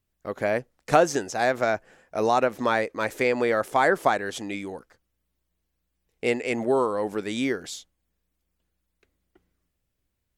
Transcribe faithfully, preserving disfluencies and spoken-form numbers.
Okay? Cousins. I have a, a lot of my, my family are firefighters in New York and, and were over the years.